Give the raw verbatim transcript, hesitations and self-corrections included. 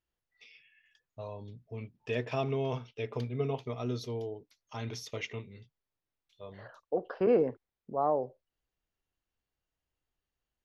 Ähm, und der kam nur, der kommt immer noch nur alle so ein bis zwei Stunden. Ähm, Okay, wow.